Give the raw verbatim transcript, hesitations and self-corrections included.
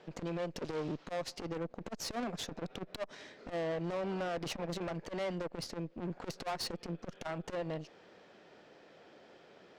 mantenimento dei posti e dell'occupazione, ma soprattutto eh, non, diciamo così, mantenendo questo, questo asset importante nel